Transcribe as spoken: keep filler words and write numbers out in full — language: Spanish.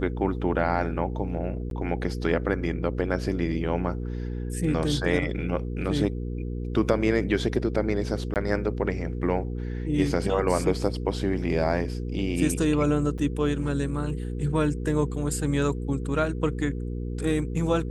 choque cultural, ¿no? Como, como que estoy aprendiendo apenas el idioma. Sí, No te sé, entiendo. no, no Sí. sé, tú también, yo sé que tú también estás planeando, por ejemplo, y Y estás yo evaluando sí, estas posibilidades sí y, estoy y evaluando tipo irme a Alemania. Igual tengo como ese miedo cultural porque eh, igual